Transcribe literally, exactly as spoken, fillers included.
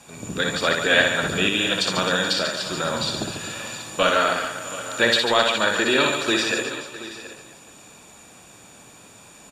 things like that, and maybe even some other insects, who knows. But uh, thanks for watching my video. Please hit